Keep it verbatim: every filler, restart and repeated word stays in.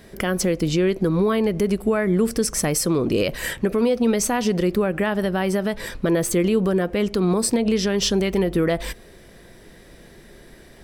kancerit të gjirit në muajin e dedikuar luftës kësaj sëmundjeje. Nëpërmjet një mesazhi drejtuar grave dhe vajzave, Manastirliu bën apel të mos neglizhojnë shëndetin e tyre